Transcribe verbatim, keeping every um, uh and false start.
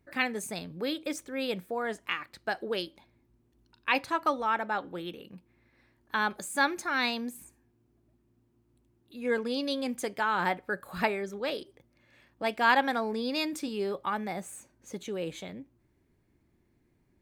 kind of the same. Wait is three and four is act, but wait. I talk a lot about waiting. Um, sometimes your leaning into God requires wait. Like, God, I'm going to lean into you on this situation.